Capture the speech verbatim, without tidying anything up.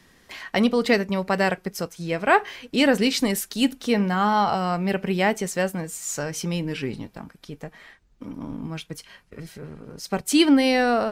Они получают от него подарок пятьсот евро и различные скидки на э, мероприятия, связанные с семейной жизнью. Там какие-то, может быть, спортивные